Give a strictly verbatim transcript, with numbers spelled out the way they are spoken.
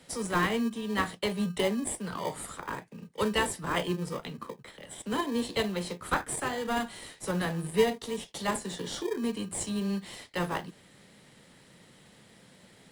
zu sein, die nach Evidenzen auch fragen. Und das war eben so ein Kongress. Ne? Nicht irgendwelche Quacksalber, sondern wirklich klassische Schulmedizin. Da war die